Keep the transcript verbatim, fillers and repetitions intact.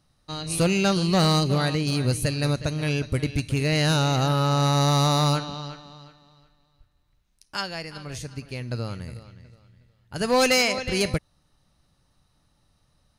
സ്വല്ലല്ലാഹു അലൈഹി വസല്ലമ തങ്ങൾ പഠിപ്പിക്കുകയാണ്. ആ കാര്യം നമ്മൾ ശ്രദ്ധിക്കേണ്ടതാണ്. അതുപോലെ പ്രിയപ്പെട്ട